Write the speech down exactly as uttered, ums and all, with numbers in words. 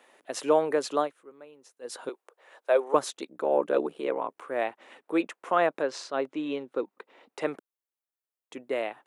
As long as life remains there's hope. Thou rustic God, O hear our prayer. Great Priapus I thee invoke, temper to dare.